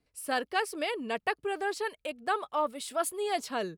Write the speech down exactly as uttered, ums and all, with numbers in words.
सर्कसमे नटक प्रदर्शन एकदम अविश्वसनीय छल!